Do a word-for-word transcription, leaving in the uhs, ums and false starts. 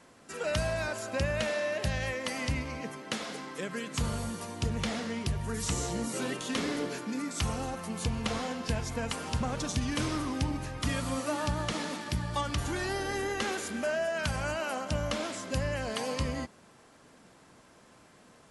Every Tom, Dick, and Harry, every Susie Q needs love from someone just as much as you. Give love on Christmas Day.